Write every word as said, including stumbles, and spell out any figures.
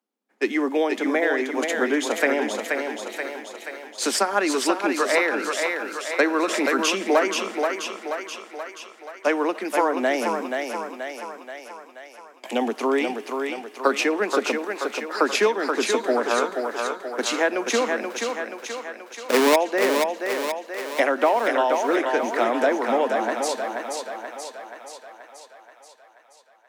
that you were going to marry was to produce a family. Society was looking for heirs. They were looking for cheap labor. They were looking for a name. Number three, her children her children could support her, but she had no children. They were all dead. And her daughter-in-laws really couldn't come. They were Moabites.